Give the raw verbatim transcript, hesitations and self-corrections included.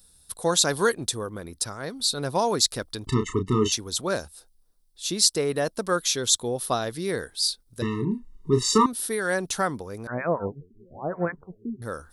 Of course, I've written to her many times, and have always kept in touch with those she was with. She stayed at the Berkshire School five years. Then, with some fear and trembling, I own, I went to see her.